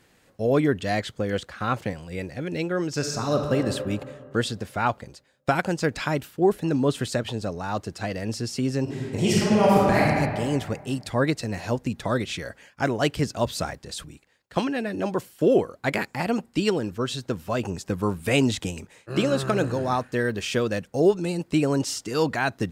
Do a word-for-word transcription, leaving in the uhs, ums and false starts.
all your Jags players confidently, and Evan Engram is a solid play this week versus the Falcons. Falcons are tied fourth in the most receptions allowed to tight ends this season, and he's coming off of back-to-back games with eight targets and a healthy target share. I like his upside this week. Coming in at number four, I got Adam Thielen versus the Vikings, the revenge game. Thielen's going to go out there to show that old man Thielen still got the